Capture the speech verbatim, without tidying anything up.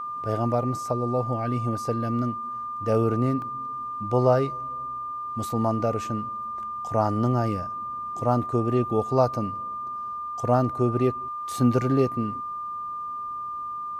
Пайғамбарымыз саллаллаху алейхи ва салламның дәуірінен бұлай мұсылмандар үшін Құранның айы, Құран көбірек оқылатын, Құран көбірек түсіндірілетін,